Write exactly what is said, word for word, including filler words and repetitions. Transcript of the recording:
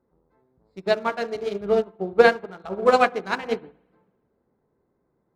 Chicken mutton తిని ఇన్ని రోజులు కొవ్వే అనుకున్నాను. లవ్ కూడా పట్టిందా నీకు?